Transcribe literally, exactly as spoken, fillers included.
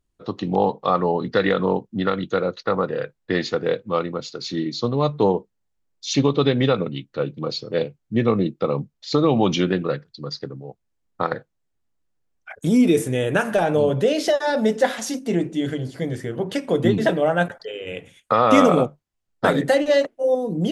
時も、あの、イタリアの南から北まで電車で回りましたし、その後、仕事でミラノに一回行きましたね。ミラノに行ったら、それももうじゅうねんぐらい経ちますけども。はい。いいですね。なんかあの、うん。電車めっちゃ走ってるっていう風に聞くんですけど、僕結構うん。電車乗らなくて、っていうのあも、あ、まあ、はい。イタリアのミ